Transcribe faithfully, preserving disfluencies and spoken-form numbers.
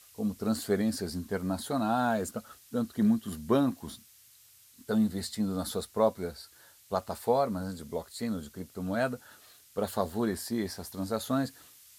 como transferências internacionais, tanto que muitos bancos estão investindo nas suas próprias plataformas, né, de blockchain ou de criptomoeda para favorecer essas transações.